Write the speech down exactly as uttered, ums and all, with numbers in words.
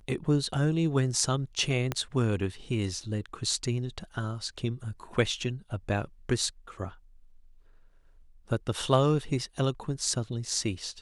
It was only when some chance word of his led Christina to ask him a question about Biskra that the flow of his eloquence suddenly ceased.